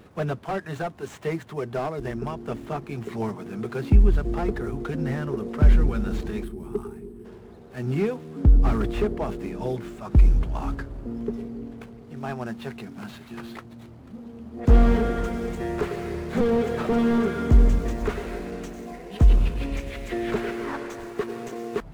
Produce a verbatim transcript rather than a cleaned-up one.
When the partners upped the stakes to a dollar, they mopped the fucking floor with him because he was a piker who couldn't handle the pressure when the stakes were high. And you are a chip off the old fucking block. You might want to check your messages.